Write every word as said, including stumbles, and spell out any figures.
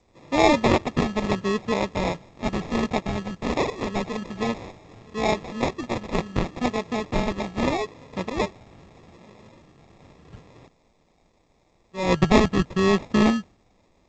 Here is the assembly base here the additional technology feature we like to introduce. We have next introduction the trigger test management here. Take a look. The developer tools team